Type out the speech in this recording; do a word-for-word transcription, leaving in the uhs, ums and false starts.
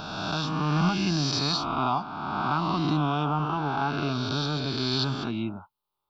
Los índices van continuar y van provocar que la empresa se quede enseguida.